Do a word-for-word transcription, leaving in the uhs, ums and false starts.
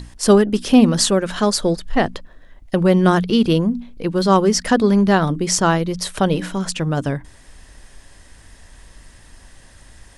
so it became a sort of household pet, and when not eating, it was always cuddling down beside its funny foster mother.